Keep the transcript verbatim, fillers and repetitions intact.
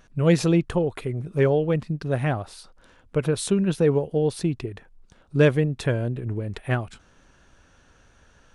Noisily talking, they all went into the house, but as soon as they were all seated, Levin turned and went out.